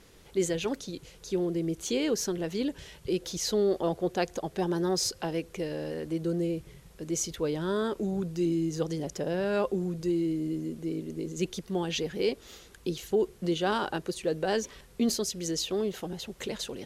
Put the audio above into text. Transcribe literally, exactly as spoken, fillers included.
Les agents qui, qui ont des métiers au sein de la ville et qui sont en contact en permanence avec euh, des données des citoyens ou des ordinateurs ou des, des, des équipements à gérer. Et il faut déjà, un postulat de base, une sensibilisation, une formation claire sur les